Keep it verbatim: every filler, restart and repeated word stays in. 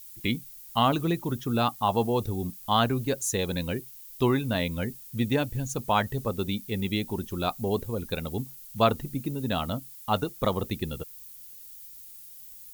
T ആളുകളെക്കുറിച്ചുള്ള അവബോധവും ആരോഗ്യ സേവനങ്ങൾ, തൊഴിൽ നയങ്ങൾ, വിദ്യാഭ്യാസ പാഠ്യപദ്ധതി എന്നിവയെക്കുറിച്ചുള്ള ബോധവൽക്കരണവും വർദ്ധിപ്പിക്കുന്നതിനാണ് അത് പ്രവർത്തിക്കുന്നത്.